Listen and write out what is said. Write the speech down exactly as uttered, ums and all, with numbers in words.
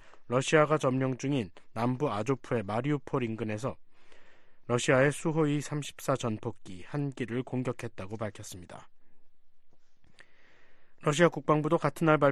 러시아가 점령 중인 남부 아조프의 마리우폴 인근에서 러시아의 수호이 삼십사 전폭기 한 기를 공격했다고 밝혔습니다. 러시아 국방부도 같은 날